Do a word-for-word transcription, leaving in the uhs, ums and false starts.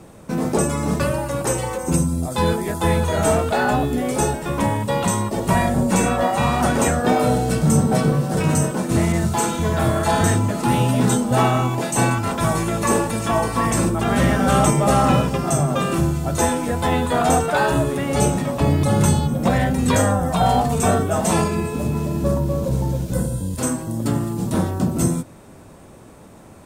Or do you think about me when you're on your own? Can't be sure if it's me you love. No use insulting the man above. Uh, or do you think about me when you're all alone?